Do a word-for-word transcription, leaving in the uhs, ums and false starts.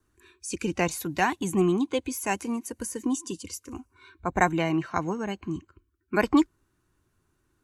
Секретарь суда и знаменитая писательница по совместительству, поправляя меховой воротник. Воротник